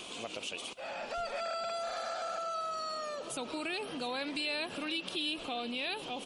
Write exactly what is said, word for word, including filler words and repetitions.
warto przejść. Są kury, gołębie, króliki, konie, owce.